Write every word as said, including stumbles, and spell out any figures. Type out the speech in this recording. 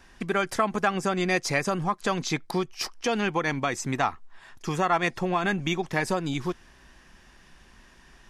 십일월 트럼프 당선인의 재선 확정 직후 축전을 보낸 바 있습니다. 두 사람의 통화는 미국 대선 이후